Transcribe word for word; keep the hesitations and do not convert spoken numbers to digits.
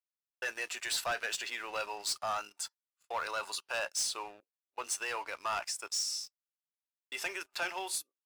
then they introduce five extra hero levels and forty levels of pets, so once they all get maxed, it's... Do you think the Town Hall's